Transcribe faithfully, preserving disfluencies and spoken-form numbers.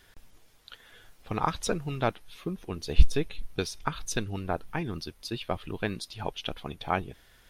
Von achtzehnhundertfünfundsechzig bis achtzehnhunderteinundsiebzig war Florenz die Hauptstadt von Italien.